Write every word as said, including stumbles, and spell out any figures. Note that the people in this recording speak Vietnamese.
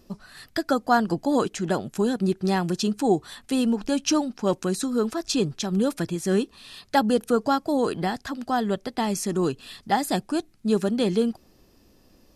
Các cơ quan của Quốc hội chủ động phối hợp nhịp nhàng với Chính phủ vì mục tiêu chung phù hợp với xu hướng phát triển trong nước và thế giới. Đặc biệt vừa qua Quốc hội đã thông qua luật đất đai sửa đổi, đã giải quyết nhiều vấn đề liên quan